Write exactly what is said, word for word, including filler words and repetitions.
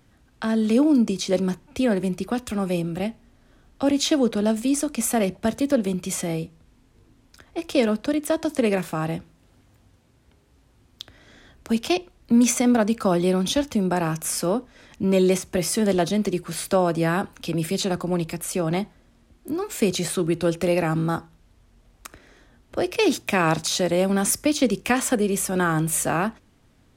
Alle undici del mattino del ventiquattro novembre ho ricevuto l'avviso che sarei partito il ventisei e che ero autorizzato a telegrafare. Poiché mi sembra di cogliere un certo imbarazzo nell'espressione dell'agente di custodia che mi fece la comunicazione, non feci subito il telegramma. Poiché il carcere è una specie di cassa di risonanza,